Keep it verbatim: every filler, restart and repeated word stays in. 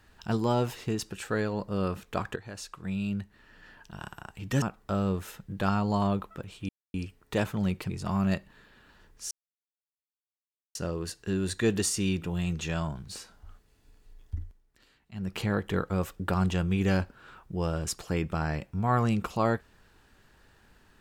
I love his portrayal of Doctor Hess Green. Uh, he does a lot of dialogue, but he, he definitely he's on it. So it was, it was good to see Duane Jones. And the character of Ganja Mita was played by Marlene Clark.